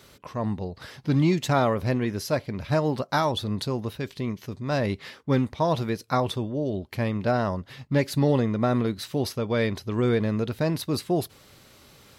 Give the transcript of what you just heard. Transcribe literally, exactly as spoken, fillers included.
crumble. The new tower of Henry the Second held out until the fifteenth of May, when part of its outer wall came down. Next morning the Mamluks forced their way into the ruin, and the defence was forced